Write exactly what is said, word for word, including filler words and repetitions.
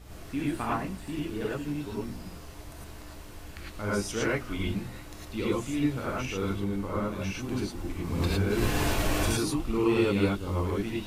Viel fein, viel eher für die Kunden. Als Drag Queen, die auf vielen Veranstaltungen vor allem ein schwules Publikum enthält, versucht Gloria Bianca häufig,